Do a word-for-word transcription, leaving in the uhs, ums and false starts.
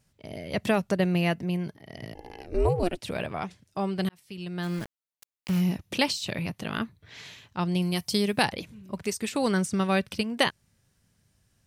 Jag pratade med min eh, mor, tror jag det var, om den här filmen eh, Pleasure heter det, va? Av Ninja Tyrberg. Mm. Och diskussionen som har varit kring den.